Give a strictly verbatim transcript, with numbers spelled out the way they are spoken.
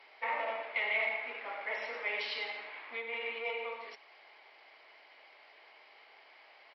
an ethic of preservation, we may be able to